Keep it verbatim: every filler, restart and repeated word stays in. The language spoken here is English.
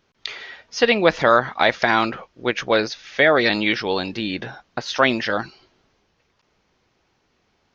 Sitting with her, I found, which was very unusual indeed, a stranger.